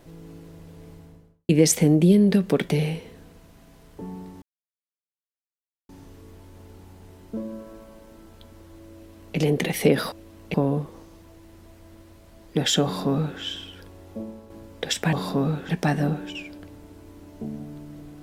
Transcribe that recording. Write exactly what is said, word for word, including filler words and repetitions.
y descendiendo por ti. El entrecejo, los ojos, los párpados,